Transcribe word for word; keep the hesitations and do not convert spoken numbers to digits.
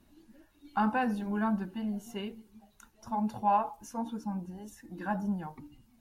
Impasse du Moulin de Pélissé, trente-trois, cent soixante-dix Gradignan